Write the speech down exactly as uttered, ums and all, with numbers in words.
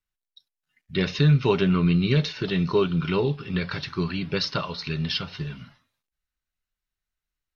Der Film wurde nominiert für den Golden Globe in der Kategorie Bester ausländischer Film.